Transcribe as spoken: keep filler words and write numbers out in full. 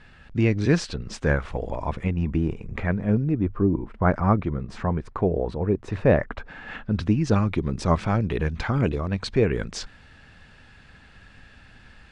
The existence, therefore, of any being can only be proved by arguments from its cause or its effect, and these arguments are founded entirely on experience.